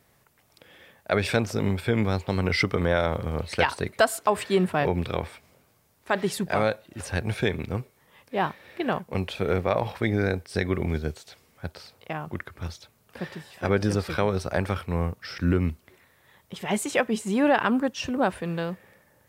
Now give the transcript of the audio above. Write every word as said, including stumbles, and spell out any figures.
Aber ich fand es im Film war es nochmal eine Schippe mehr äh, Slapstick. Ja, das auf jeden Fall. Obendrauf. Fand ich super. Aber ist halt ein Film, ne? Ja, genau. Und äh, war auch, wie gesagt, sehr gut umgesetzt. Hat ja. gut gepasst. Fand ich, fand Aber diese Frau gut. ist einfach nur schlimm. Ich weiß nicht, ob ich sie oder Umbridge schlimmer finde.